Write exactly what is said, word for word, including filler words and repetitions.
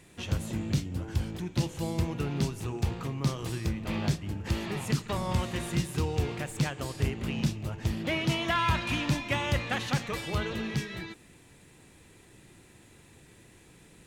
Chat sublime, tout au fond de nos eaux, comme un rue dans l'abîme. Les serpents et ses eaux cascadent en déprime, et les lacs qui nous guettent à chaque coin de rue.